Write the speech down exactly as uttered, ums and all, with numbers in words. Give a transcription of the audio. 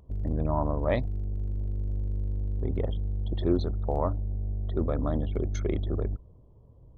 in the normal way. We get two twos at four, two by minus root three, two by